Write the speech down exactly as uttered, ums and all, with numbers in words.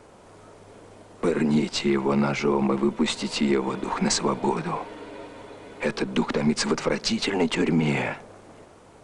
Пырните его ножом и выпустите его дух на свободу. Этот дух томится в отвратительной тюрьме.